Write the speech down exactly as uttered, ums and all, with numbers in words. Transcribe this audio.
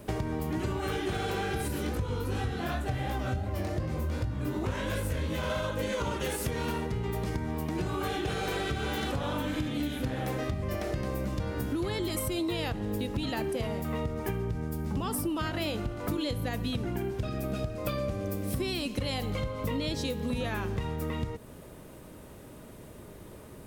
Depuis la terre, monstres marins, tous les abîmes, fées et grêles, neige et brouillard.